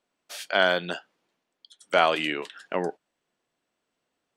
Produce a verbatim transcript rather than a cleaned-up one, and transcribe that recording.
N value, and we're